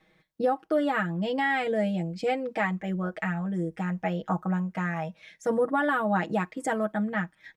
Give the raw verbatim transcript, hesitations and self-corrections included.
ยกตัวอย่างง่ายๆเลยอย่างเช่นการไปเวิร์กเอาต์หรือการไปออกกำลังกายสมมุติว่าเราอะอยากที่จะลดน้ำหนัก